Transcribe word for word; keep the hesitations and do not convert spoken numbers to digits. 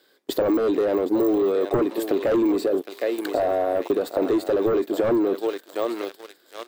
mis tal on meelde jäänud muu koolitustel käimisel, kuidas ta on teistele koolitusi andnud.